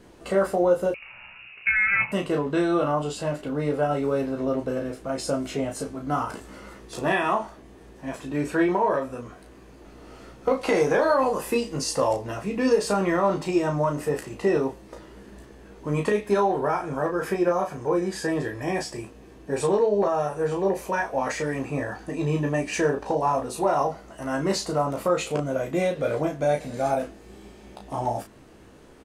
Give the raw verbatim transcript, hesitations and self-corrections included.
careful with it. I think it'll do, and I'll just have to reevaluate it a little bit if by some chance it would not. So now I have to do three more of them. Okay, there are all the feet installed. Now if you do this on your own T M one fifty-two, when you take the old rotten rubber feet off, and boy, these things are nasty, there's a little uh, there's a little flat washer in here that you need to make sure to pull out as well. And I missed it on the first one that I did, but I went back and got it all.